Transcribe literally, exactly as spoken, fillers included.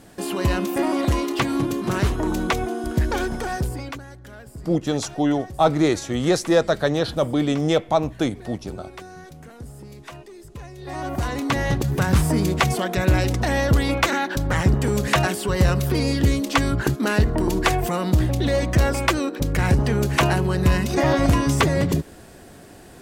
путинскую агрессию, если это, конечно, были не понты Путина.